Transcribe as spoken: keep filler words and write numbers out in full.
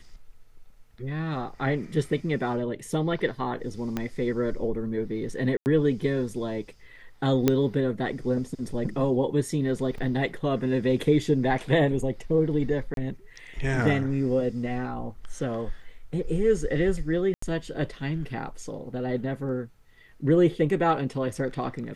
Yeah, I'm just thinking about it. Like, Some Like It Hot is one of my favorite older movies, and it really gives like a little bit of that glimpse into like, oh, what was seen as like a nightclub and a vacation back then is like totally different Yeah. than we would now. So it is it is really such a time capsule that I never really think about until I start talking